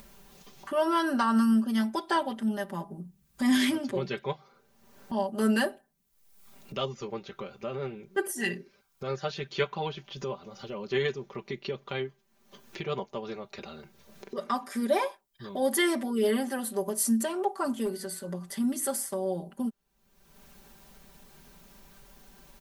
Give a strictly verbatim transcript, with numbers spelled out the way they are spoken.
그러면 나는 그냥 꽃 달고 동네 바보. 그냥 아, 두 행복. 번째 거? 어, 너는? 나도 두 번째 거야. 나는, 그치? 난 사실 기억하고 싶지도 않아. 사실 어제 해도 그렇게 기억할 필요는 없다고 생각해, 나는. 아, 그래? 어. 어제 뭐 예를 들어서 너가 진짜 행복한 기억 있었어. 막 재밌었어. 그럼